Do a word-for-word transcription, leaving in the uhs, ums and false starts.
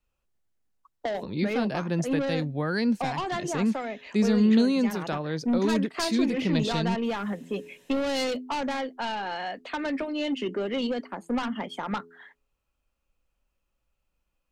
哦， you found evidence that they were in fact missing. These are millions of dollars owed to the commission. 澳大利亚很近，因为澳大呃，他们中间只隔着一个塔斯曼海峡嘛。